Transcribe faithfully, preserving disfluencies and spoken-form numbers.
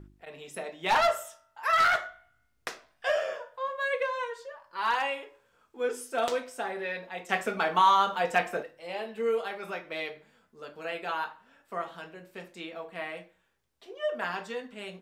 And he said, yes! Ah! Oh my gosh. I was so excited. I texted my mom. I texted Andrew. I was like, babe, look what I got for one hundred fifty, okay? Can you imagine paying